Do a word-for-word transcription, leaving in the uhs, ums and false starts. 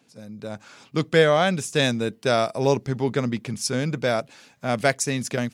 And uh, look, Bear, I understand that uh, a lot of people are going to be concerned about uh, vaccines going